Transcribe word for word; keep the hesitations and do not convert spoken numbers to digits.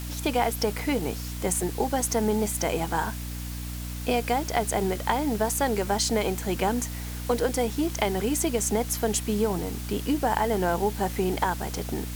Wichtiger als der König, dessen oberster Minister er war. Er galt als ein mit allen Wassern gewaschener Intrigant und unterhielt ein riesiges Netz von Spionen, die überall in Europa für ihn arbeiteten.